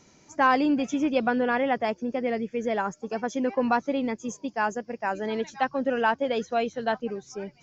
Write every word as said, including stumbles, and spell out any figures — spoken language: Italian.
Stalin decise di abbandonare la tecnica della difesa elastica, facendo combattere i nazisti casa per casa nelle città controllate dai suoi soldati russi.